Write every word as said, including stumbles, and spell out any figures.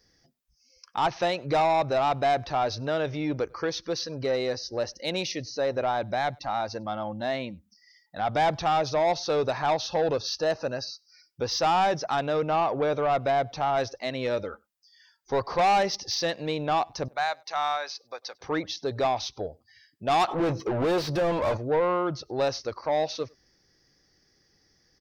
I thank God that I baptized none of you but Crispus and Gaius, lest any should say that I had baptized in mine own name. And I baptized also the household of Stephanas. Besides, I know not whether I baptized any other. For Christ sent me not to baptize, but to preach the gospel, not with wisdom of words, lest the cross of